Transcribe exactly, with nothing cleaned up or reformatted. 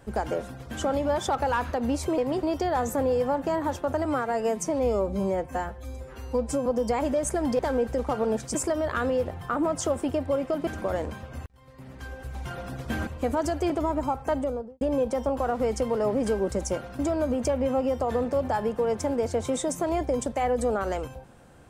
কাদের শনিবার সকাল আটটা বিশ মিনিটে রাজধানী এভারকেয়ার হাসপাতালে মারা গেছেন এই অভিনেতা। পুত্রবধূ জাহিদা ইসলাম যেটা মৃত্যুর খবর নিশ্চিত ইসলামের আমির আহমদ শফিকে পরিকল্পিত করেন। হেফাজতভাবে হত্যার জন্য দুই দিন নির্যাতন করা হয়েছে বলে অভিযোগ উঠেছে। জন্য বিচার বিভাগীয় তদন্ত দাবি করেছেন দেশের শীর্ষস্থানীয় তিনশো তেরো জন আলেম।